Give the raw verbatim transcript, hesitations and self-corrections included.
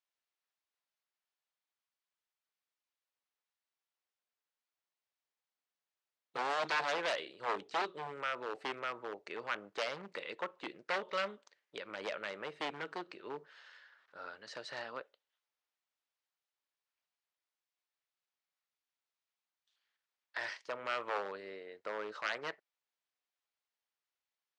Ờ, tôi thấy vậy. Hồi trước Marvel phim Marvel, kiểu, hoành tráng, kể cốt truyện tốt lắm. Dạ mà dạo này mấy phim nó cứ, kiểu, ờ, nó sao sao ấy. À, trong Marvel thì tôi khoái nhất